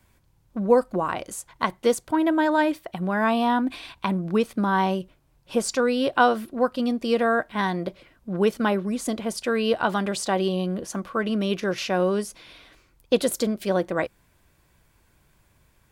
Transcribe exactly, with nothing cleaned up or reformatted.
Work-wise, at this point in my life and where I am, and with my history of working in theater and with my recent history of understudying some pretty major shows, it just didn't feel like the right